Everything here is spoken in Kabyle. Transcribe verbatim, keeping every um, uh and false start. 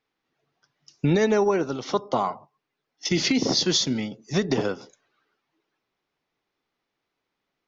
Nnan awal d lfeṭṭa, tif-it tsusmi, d ddheb.